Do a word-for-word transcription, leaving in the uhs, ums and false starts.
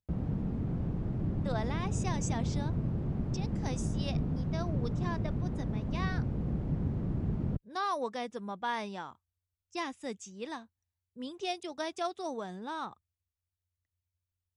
朵拉笑笑说：“真可惜，你的舞跳得不怎么样。”那我该怎么办呀？亚瑟急了，明天就该交作文了。